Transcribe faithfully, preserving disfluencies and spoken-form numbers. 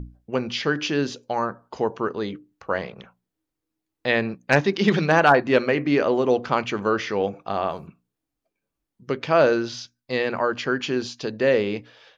when churches aren't corporately praying. And I think even that idea may be a little controversial um, because in our churches today,